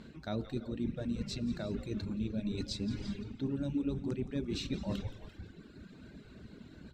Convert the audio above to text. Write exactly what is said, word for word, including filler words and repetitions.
কাউকে গরিব বানিয়েছেন, কাউকে ধনী বানিয়েছেন। তুলনামূলক গরিবরা বেশি অর্থ